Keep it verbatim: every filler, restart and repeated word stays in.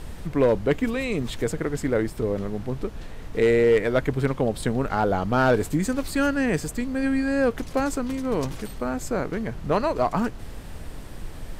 Por ejemplo, Becky Lynch, que esa creo que sí la he visto en algún punto, eh, es la que pusieron como opción uno. A la madre, estoy diciendo opciones, estoy en medio video. ¿Qué pasa, amigo? ¿Qué pasa? Venga, no, no, ay.